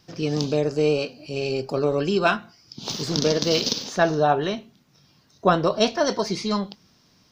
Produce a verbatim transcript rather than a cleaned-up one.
Tiene un verde eh, color oliva, es un verde saludable. Cuando esta deposición